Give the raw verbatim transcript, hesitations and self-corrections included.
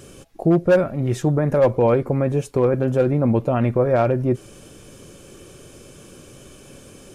Cooper gli subentrò poi come gestore del giardino botanico reale di